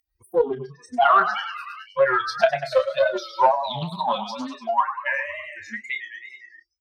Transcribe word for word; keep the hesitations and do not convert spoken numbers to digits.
before we do this narrative, whether it's having such a strong influence on the more educated